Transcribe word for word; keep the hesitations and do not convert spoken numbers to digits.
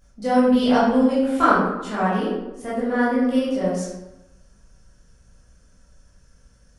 Don't be a moving funk, Charlie, said the man in gaiters.